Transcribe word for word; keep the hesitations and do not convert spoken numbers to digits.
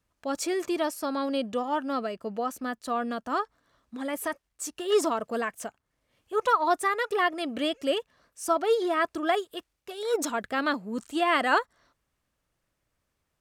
पछिल्तिर समाउने डर नभएको बसमा चढ्न त मलाई साँच्चिकै झर्को लाग्छ। एउटा अचानक लाग्ने ब्रेकले सबै यात्रुलाई एकै झट्कामा हुत्याएर